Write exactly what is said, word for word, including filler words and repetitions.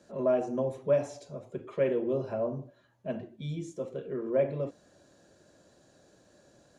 lies northwest of the crater Wilhelm and east of the irregular